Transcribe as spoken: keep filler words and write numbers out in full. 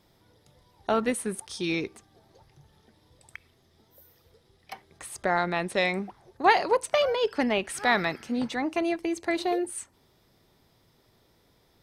Oh, this is cute. Experimenting. What, what do they make when they experiment? Can you drink any of these potions?